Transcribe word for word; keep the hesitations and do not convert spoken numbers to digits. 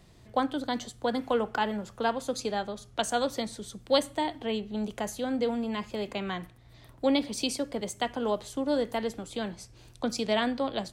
cuántos ganchos pueden colocar en los clavos oxidados basados en su supuesta reivindicación de un linaje de caimán, un ejercicio que destaca lo absurdo de tales nociones, considerando las